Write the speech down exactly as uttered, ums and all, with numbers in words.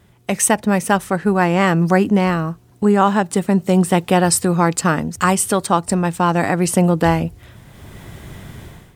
accept myself for who I am right now. We all have different things that get us through hard times. I still talk to my father every single day.